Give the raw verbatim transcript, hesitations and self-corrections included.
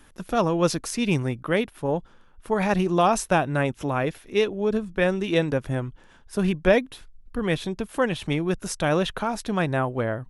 The fellow was exceedingly grateful, for had he lost that ninth life, it would have been the end of him, so he begged permission to furnish me with the stylish costume I now wear.